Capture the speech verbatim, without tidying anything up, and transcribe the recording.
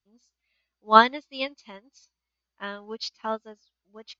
things. One is the intent, uh, which tells us which